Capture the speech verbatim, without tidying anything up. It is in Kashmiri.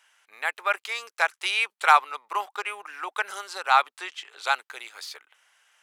نیٹ ورکنگ ترتیٖب ترٛاونہٕ برٛونٛہہ کٔرِو لوٗکن ہٕنٛز رٲبطٕچ زانٛکٲری حٲصِل۔